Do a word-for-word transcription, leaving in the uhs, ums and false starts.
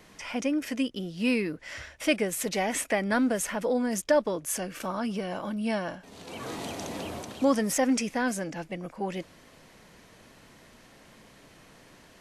heading for the E U. Figures suggest their numbers have almost doubled so far year on year. More than seventy thousand have been recorded.